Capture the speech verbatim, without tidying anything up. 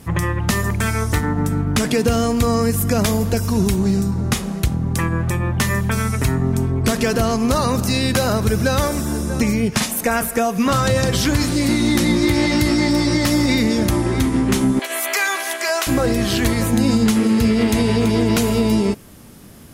Tak je dávno искал такую, так я давно в тебя влюблен. Ты сказка в моей жизни, сказка в моей жизни.